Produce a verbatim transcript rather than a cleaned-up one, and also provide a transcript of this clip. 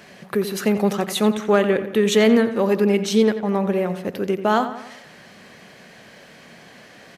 que ce serait une contraction toile de gène, aurait donné jean en anglais en fait au départ.